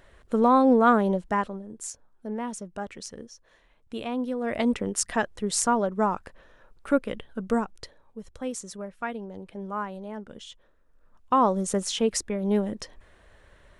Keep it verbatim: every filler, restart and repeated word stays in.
The long line of battlements, the massive buttresses, the angular entrance cut through solid rock, crooked, abrupt, with places where fighting men can lie in ambush. All is as Shakespeare knew it.